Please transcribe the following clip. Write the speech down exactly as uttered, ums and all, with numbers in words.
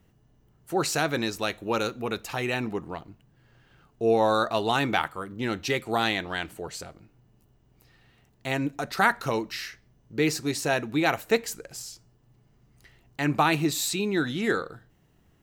four seven is like what a what a tight end would run, or a linebacker. You know, Jake Ryan ran four seven. And a track coach basically said, we got to fix this. And by his senior year,